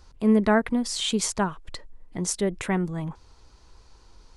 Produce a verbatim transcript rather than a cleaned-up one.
In the darkness, she stopped and stood trembling.